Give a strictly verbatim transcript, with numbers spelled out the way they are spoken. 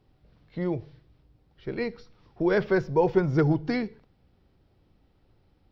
Q של X הוא אפס באופן זהותי